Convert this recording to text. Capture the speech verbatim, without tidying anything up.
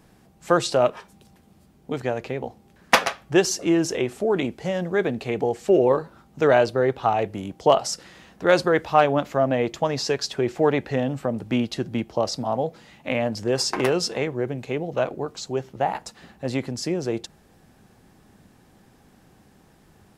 First up, we've got a cable. This is a forty pin ribbon cable for the Raspberry Pi B plus. The Raspberry Pi went from a twenty-six to a forty pin from the B to the B plus model, and this is a ribbon cable that works with that. As you can see, is a